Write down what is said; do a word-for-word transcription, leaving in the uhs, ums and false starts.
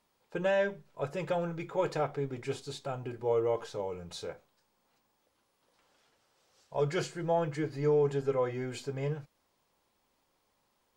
For now, I think I'm going to be quite happy with just the standard Weirock silencer. I'll just remind you of the order that I use them in.